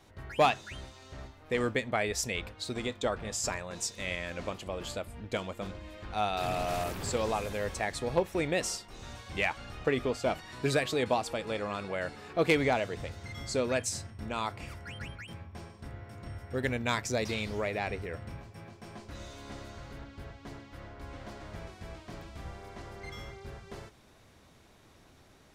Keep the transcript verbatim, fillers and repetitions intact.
But they were bitten by a snake, so they get darkness, silence, and a bunch of other stuff done with them. Uh, so a lot of their attacks will hopefully miss. Yeah, pretty cool stuff. There's actually a boss fight later on where, okay, we got everything. So let's knock... We're gonna knock Zidane right out of here.